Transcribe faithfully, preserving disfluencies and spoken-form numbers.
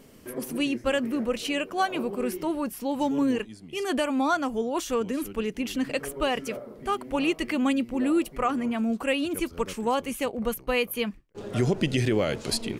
У своїй передвиборчій рекламі використовують слово «мир». І не дарма, наголошує один з політичних експертів. Так політики маніпулюють прагненнями українців почуватися у безпеці. Його підігрівають постійно.